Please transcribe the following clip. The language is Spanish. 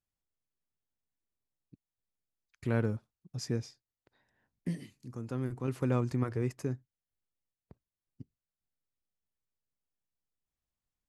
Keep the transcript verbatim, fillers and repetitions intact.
Claro, así es. Y contame, ¿cuál fue la última que viste?